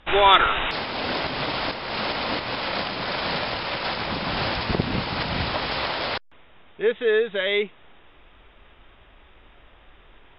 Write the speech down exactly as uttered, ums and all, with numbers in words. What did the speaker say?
Water. This is a